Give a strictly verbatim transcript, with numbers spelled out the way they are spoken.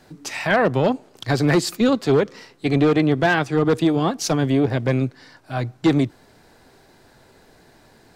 terrible. It has a nice feel to it. You can do it in your bathrobe if you want. Some of you have been uh, giving me